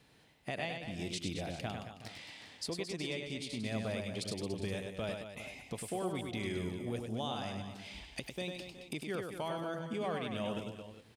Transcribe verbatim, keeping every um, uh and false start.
at ag p h d dot com. So we'll get to the Ag P H D mailbag in just a little bit, but before we do, with Lyme, I think if you're a farmer, you already know that